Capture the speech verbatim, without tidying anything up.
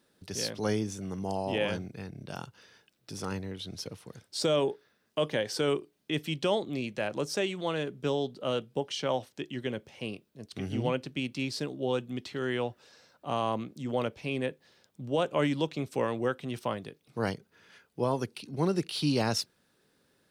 displays yeah. in the mall yeah. and, and uh, designers and so forth. So, okay, so if you don't need that, let's say you want to build a bookshelf that you're going to paint. It's, mm-hmm. You want it to be decent wood material. Um, you want to paint it. What are you looking for, and where can you find it? Right. Well, the one of the key aspects